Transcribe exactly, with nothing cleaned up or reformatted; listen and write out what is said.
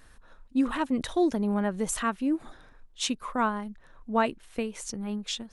"You haven't told anyone of this, have you?" she cried, white-faced and anxious.